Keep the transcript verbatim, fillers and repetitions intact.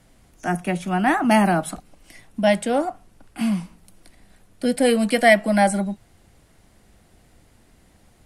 तथ क्या वन मेहराब सा बचो तुम थो किताब को नजर